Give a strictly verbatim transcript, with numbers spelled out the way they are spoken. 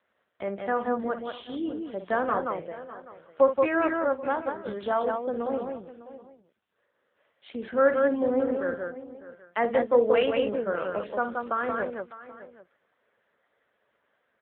and tell him what she had done all day, for fear of her brother's jealous annoyance. She heard him linger, as if awaiting her or some sign of